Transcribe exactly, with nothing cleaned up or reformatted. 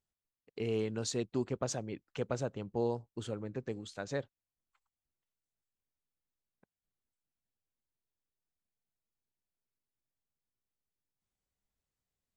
Eh, no sé tú qué pasa, qué pasatiempo usualmente te gusta hacer.